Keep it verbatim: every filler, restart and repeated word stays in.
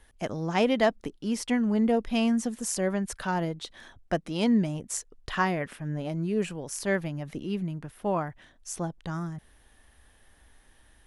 It lighted up the eastern window panes of the servants' cottage, but the inmates, tired from the unusual serving of the evening before, slept on.